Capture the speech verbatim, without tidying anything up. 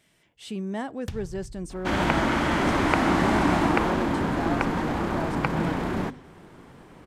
She met with resistance early on.